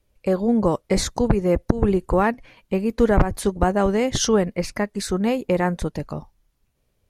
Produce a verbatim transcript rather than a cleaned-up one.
Egungo eskubide publikoan egitura batzuk badaude zuen eskakizunei erantzuteko.